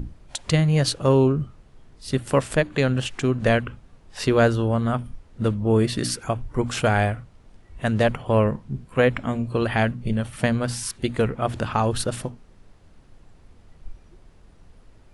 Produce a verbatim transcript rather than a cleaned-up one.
ten years old, she perfectly understood that she was one of the voices of Brookshire, and that her great-uncle had been a famous Speaker of the House of